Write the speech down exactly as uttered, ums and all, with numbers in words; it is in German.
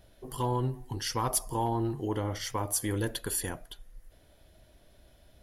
Rotbraun und schwarzbraun oder schwarz-violett gefärbt.